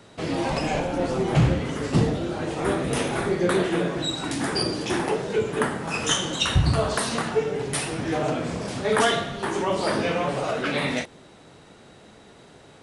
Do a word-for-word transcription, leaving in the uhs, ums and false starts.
Hey, wait.